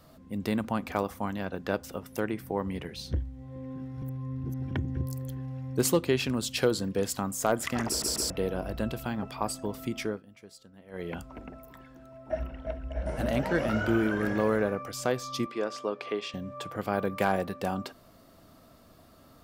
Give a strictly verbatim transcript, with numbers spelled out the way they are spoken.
in Dana Point, California at a depth of thirty-four meters. This location was chosen based on side scan data identifying a possible feature of interest in the area. An anchor and buoy were lowered at a precise G P S location to provide a guide down to